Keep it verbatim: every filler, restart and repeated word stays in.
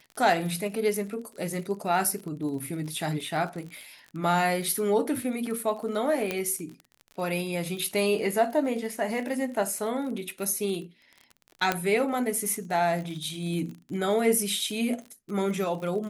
Claro, a gente tem aquele exemplo, exemplo clássico do filme do Charlie Chaplin, mas tem um outro filme que o foco não é esse. Porém, a gente tem exatamente essa representação de, tipo assim, haver uma necessidade de não existir mão de obra hum-